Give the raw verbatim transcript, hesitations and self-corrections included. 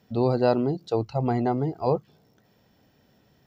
दो हज़ार में चौथा महीना में और